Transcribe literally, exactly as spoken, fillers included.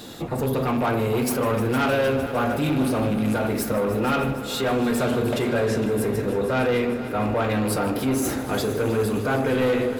A fost o campanie extraordinară, partidul s-a mobilizat extraordinar și am un mesaj pentru cei care sunt în secție de votare. Campania nu s-a închis, așteptăm rezultatele